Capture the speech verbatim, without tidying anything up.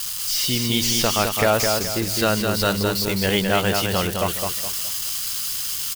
Simi, Saracas, Deza, Nozano et Mérina résident dans le parc.